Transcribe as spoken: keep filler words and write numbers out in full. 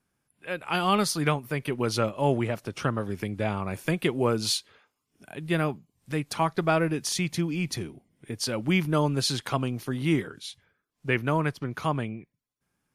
I honestly don't think it was a, oh, we have to trim everything down. I think it was, you know, they talked about it at C two E two. It's a, we've known this is coming for years. They've known it's been coming.